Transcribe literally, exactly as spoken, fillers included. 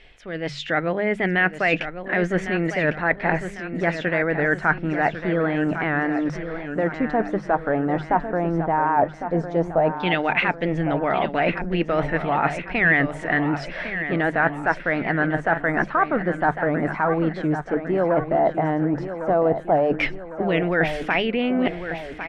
That's where the struggle is. And that's like, I was listening to a podcast yesterday where they were talking about healing, and there are two types of suffering. There's suffering that is just like, you know, what happens in the world. Like, we both have lost parents, and, you know, that's suffering. And then the suffering on top of the suffering is how we choose to deal with it. And so it's like, when we're fighting